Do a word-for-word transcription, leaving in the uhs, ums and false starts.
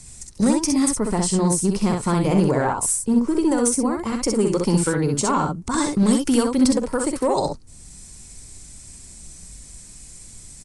LinkedIn has professionals you can't find anywhere else, including those who aren't actively looking for a new job, but might be open to the perfect role.